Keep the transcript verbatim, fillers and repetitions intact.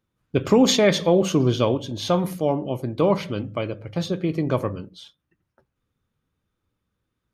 The process also results in some form of endorsement by the participating governments.